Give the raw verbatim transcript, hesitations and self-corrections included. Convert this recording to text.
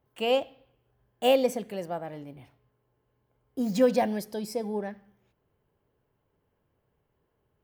que él es el que les va a dar el dinero. Y yo ya no estoy segura